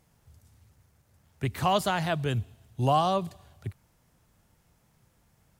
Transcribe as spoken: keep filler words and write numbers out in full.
Because I have been loved,